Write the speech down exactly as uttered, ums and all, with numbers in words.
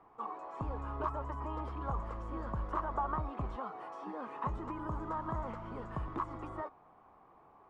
Lost self-esteem, she low. Talk about mine, you get drunk. I should be losing my mind. Yeah, bitches be selling.